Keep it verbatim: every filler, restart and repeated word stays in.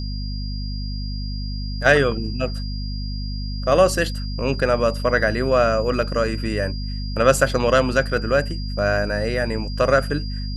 ايوه بالظبط. خلاص قشطة، ممكن ابقى اتفرج عليه واقول لك رأيي فيه يعني. انا بس عشان ورايا مذاكرة دلوقتي، فانا ايه يعني مضطر اقفل.